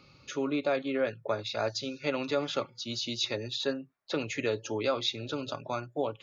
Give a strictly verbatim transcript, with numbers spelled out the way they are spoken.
除历代历任管辖今黑龙江省及其前身政区的主要行政长官或